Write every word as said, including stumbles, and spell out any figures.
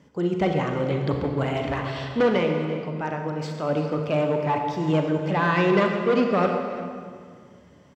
con l'italiano del dopoguerra. Non è l'unico paragone storico che evoca Kiev, l'Ucraina. Vi ricordo